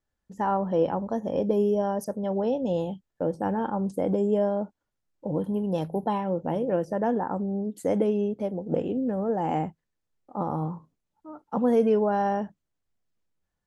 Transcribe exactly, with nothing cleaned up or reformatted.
Sau thì ông có thể đi uh, sông Nho Quế nè, rồi sau đó ông sẽ đi uh, ủa như nhà của bao rồi vậy, rồi sau đó là ông sẽ đi thêm một điểm nữa là ờ, ông có thể đi qua